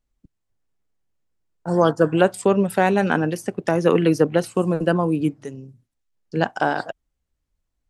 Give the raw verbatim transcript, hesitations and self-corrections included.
هو ذا بلاتفورم فعلا، انا لسه كنت عايزه اقول لك ذا بلاتفورم دموي جدا. لا